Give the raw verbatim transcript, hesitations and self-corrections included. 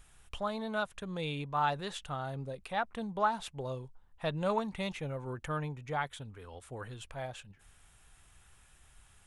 plain enough to me by this time that Captain Blastblow had no intention of returning to Jacksonville for his passenger.